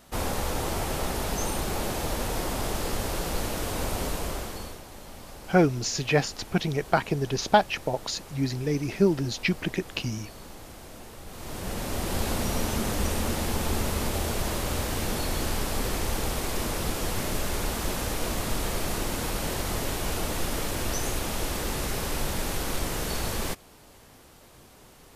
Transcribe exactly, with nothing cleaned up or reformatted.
Holmes suggests putting it back in the dispatch box using Lady Hilda's duplicate key.